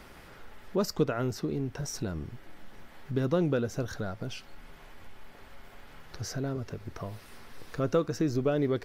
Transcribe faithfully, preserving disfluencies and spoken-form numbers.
واسكت عن سوء تسلم بێدەنگ بە لەسەر خراپەش تۆ سەلامەتە بیتاو کەواتەوە کەسەی زوبانی بە